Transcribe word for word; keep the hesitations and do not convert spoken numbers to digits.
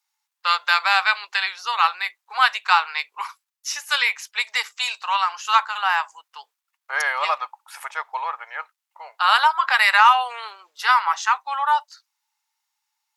Dar de-abia aveam un televizor al negru. Cum adică al negru? Ce să le explic de filtrul ăla? Nu știu dacă l-ai avut tu. E, ăla de, se făcea color din el? Cum? Ăla, mă, care era un geam așa colorat.